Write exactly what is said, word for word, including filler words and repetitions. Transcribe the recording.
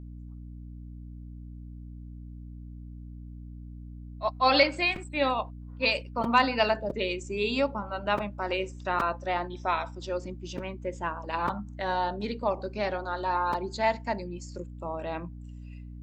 Ho, ho l'esempio che convalida la tua tesi. Io quando andavo in palestra tre anni fa, facevo semplicemente sala, eh, mi ricordo che erano alla ricerca di un istruttore.